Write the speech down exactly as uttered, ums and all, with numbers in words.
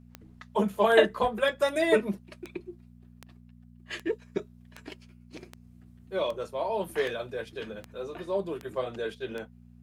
Und voll komplett daneben. Ja, das war auch ein Fail an der Stelle. Also du bist auch durchgefallen an der Stelle.